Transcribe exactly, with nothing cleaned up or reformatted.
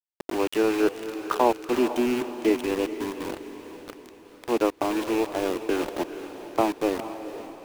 我就是靠福利金解决的，付的房租还有这种饭费。